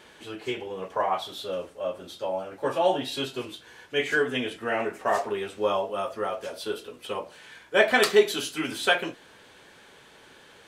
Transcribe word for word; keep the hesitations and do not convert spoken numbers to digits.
the cable in the process of, of installing. And of course, all these systems make sure everything is grounded properly as well uh, throughout that system. So that kind of takes us through the second